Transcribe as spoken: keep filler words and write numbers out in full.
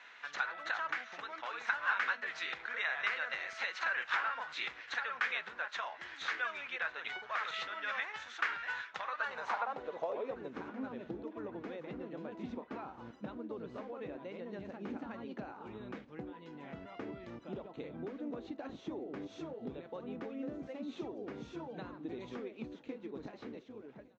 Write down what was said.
자동차 부품은 더 이상 안 만들지. 그래야 내년에 새 차를 팔아먹지. 촬영 중에 눈 다쳐 실명위기라더니 곧바로 신혼여행? 수술하네? 걸어다니는 사람들도 거의 없는 강남의 보도블록은 왜 매년 연말 뒤집어까? 남은 돈을 써버려야 내년 연상 이상하니까. 우리는 불만 있냐? 이렇게 모든 것이 다 쇼, 쇼. 눈에 뻔히 보이는 생쇼. 남들의 쇼에 익숙해지고 자신의 쇼를 할